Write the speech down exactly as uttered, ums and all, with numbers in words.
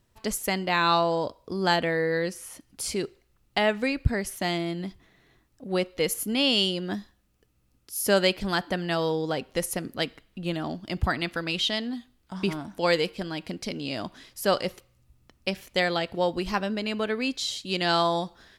to send out letters to every person with this name so they can let them know like this, like, you know, important information uh-huh. before they can like continue. So if if they're like, well, we haven't been able to reach, you know,